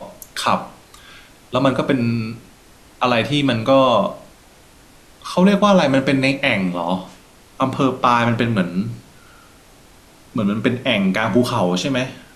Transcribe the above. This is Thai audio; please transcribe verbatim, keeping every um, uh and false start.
ขับแล้วมันก็เป็นอะไรที่มันก็เขาเรียกว่าอะไรมันเป็นในแอ่งเหรออำเภอปายมันเป็นเหมือนเหมือนมันเป็นแอ่งกลางภูเขาใช่ไหม